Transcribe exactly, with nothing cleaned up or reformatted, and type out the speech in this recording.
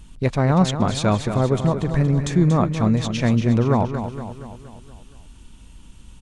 Yet I ask myself if I was not depending too much on this change in the rock.